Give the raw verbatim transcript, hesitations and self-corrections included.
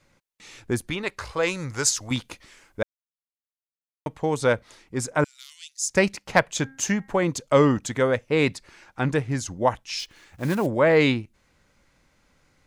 There's been a claim this week that Ramaphosa is allowing State Capture two point oh to go ahead under his watch. And in a way,